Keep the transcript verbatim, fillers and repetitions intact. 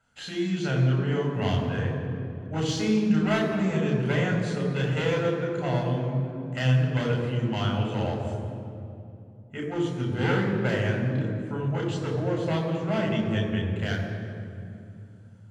seas and the Rio Grande, was seen directly in advance of the head of the column and but a few miles off. It was the very band from which the horse I was riding had been captured.